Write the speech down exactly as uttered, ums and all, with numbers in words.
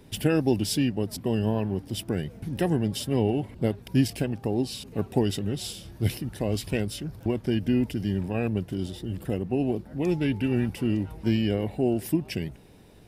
It's terrible to see what's going on with the spraying. Governments know that these chemicals are poisonous. They can cause cancer. What they do to the environment is incredible. What, what are they doing to the uh, whole food chain?